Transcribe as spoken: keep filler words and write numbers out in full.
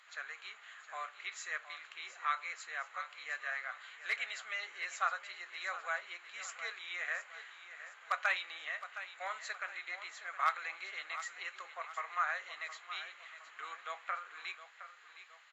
चलेगी और फिर से अपील की आगे से आपका किया जाएगा। लेकिन इसमें ये सारा चीजें दिया हुआ है, ये किसके लिए है पता ही नहीं है, कौन से कैंडिडेट इसमें भाग लेंगे। एनेक्स ए तो परफॉर्मा है, एनेक्स बी डॉक्टर लिख